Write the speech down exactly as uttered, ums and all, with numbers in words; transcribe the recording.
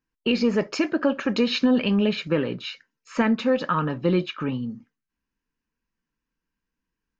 It is a typical traditional English village, centred on a village green.